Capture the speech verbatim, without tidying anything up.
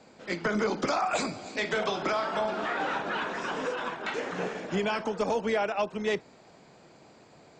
Ik ben Wil Bra... Ik ben Wil Braakman. Hierna komt de hoogbejaarde oud-premier...